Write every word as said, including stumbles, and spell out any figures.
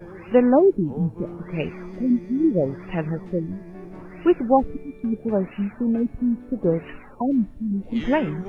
The lady interrogates when heroes tell her things, with what inspiration she may choose to give on some complaint.